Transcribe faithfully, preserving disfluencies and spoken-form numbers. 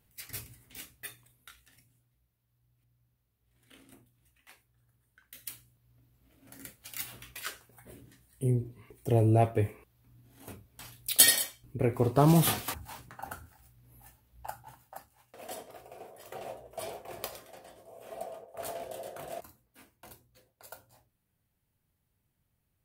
Y traslape. Recortamos.